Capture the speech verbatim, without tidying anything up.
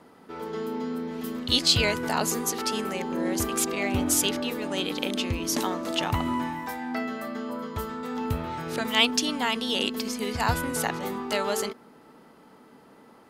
Each year, thousands of teen laborers experience safety-related injuries on the job. From nineteen ninety-eight to two thousand seven, there was an